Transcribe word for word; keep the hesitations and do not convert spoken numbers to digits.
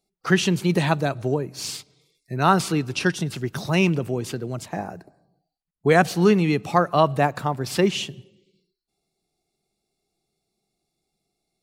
Christians need to have that voice. And honestly, the church needs to reclaim the voice that it once had. We absolutely need to be a part of that conversation.